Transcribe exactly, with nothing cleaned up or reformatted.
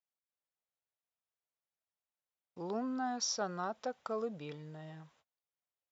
лунная соната колыбельная